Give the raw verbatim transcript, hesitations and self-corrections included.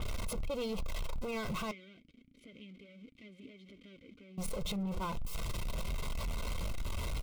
It's a pity we aren't higher up, said Anthea, as the edge of the carpet grazed a chimney pot.